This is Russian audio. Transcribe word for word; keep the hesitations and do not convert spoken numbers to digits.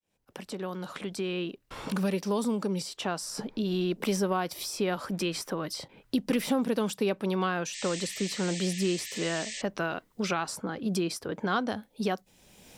определенных людей говорить лозунгами сейчас и призывать всех действовать. И при всем при том, что я понимаю, что действительно бездействие — это ужасно, и действовать надо, я